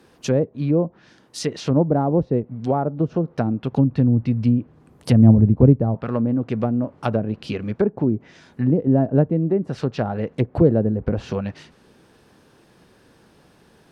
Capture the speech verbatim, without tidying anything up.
Cioè io, se sono bravo, se guardo soltanto contenuti di, chiamiamoli di qualità, o perlomeno che vanno ad arricchirmi. Per cui le, la, la tendenza sociale è quella delle persone.